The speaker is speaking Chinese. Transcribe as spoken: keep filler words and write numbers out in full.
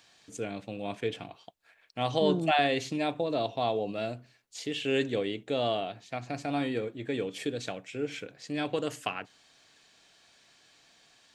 自然风光非常好。然后在新加坡的话，我们其实有一个相相相当于有一个有趣的小知识，新加坡的法